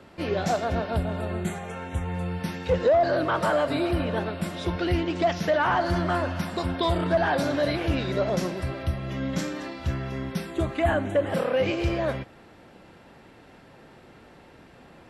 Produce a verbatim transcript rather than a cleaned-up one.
Que del alma da la vida, su clínica es el alma, doctor del alma herida. Yo que antes me reía